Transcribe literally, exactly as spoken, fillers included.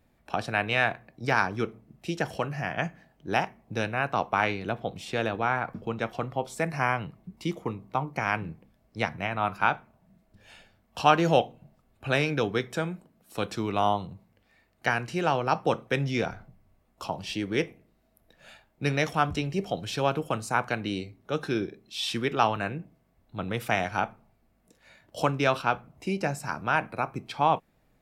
เพราะฉะนั้นเนี่ยอย่าหยุดที่จะค้นหาและเดินหน้าต่อไปแล้วผมเชื่อเลยว่าคุณจะค้นพบเส้นทางที่คุณต้องการอย่างแน่นอนครับข้อที่หก playing the victim for too long การที่เรารับบทเป็นเหยื่อของชีวิตหนึ่งในความจริงที่ผมเชื่อว่าทุกคนทราบกันดีก็คือชีวิตเรานั้นมันไม่แฟร์ครับคนเดียวครับที่จะสามารถรับผิดชอบ